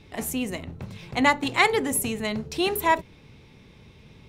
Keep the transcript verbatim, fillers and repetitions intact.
a season. And at the end of the season, teams have